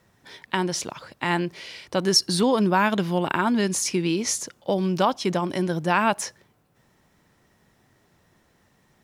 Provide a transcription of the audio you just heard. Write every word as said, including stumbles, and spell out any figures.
aan de slag. En dat is zo'n waardevolle aanwinst geweest, omdat je dan inderdaad